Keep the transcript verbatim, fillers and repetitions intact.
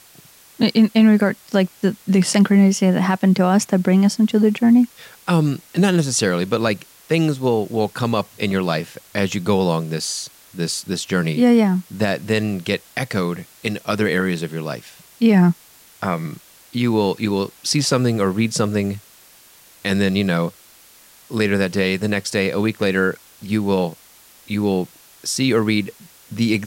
In in regard to like the, the synchronicity that happened to us that bring us into the journey? Um, not necessarily, but like things will, will come up in your life as you go along this this this journey. Yeah, yeah. That then get echoed in other areas of your life. Yeah. Um, you will you will see something or read something, and then you know, later that day, the next day, a week later, you will you will see or read the